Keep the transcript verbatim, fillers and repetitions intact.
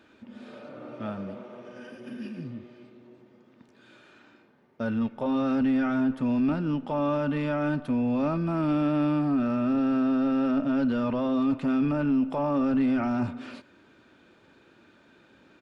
آمين. القارعة ما القارعة وما أدراك ما القارعة